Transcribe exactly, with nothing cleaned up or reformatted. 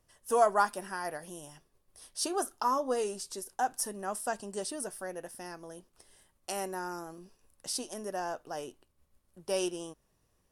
throw a rock and hide her hand. She was always just up to no fucking good. She was a friend of the family. And um, she ended up, like, dating